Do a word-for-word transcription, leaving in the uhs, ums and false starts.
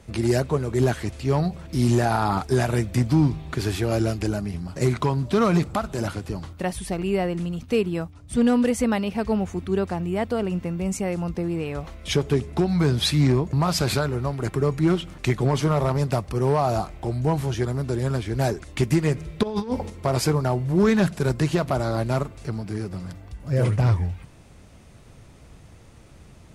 tranquilidad con lo que es la gestión y la, la rectitud que se lleva adelante en la misma. El control es parte de la gestión. Tras su salida del ministerio, su nombre se maneja como futuro candidato a la Intendencia de Montevideo. Yo estoy convencido, más allá de los nombres propios, que como es una herramienta probada, con buen funcionamiento a nivel nacional, que tiene todo para hacer una buena estrategia para ganar en Montevideo también. Hay hartazgo.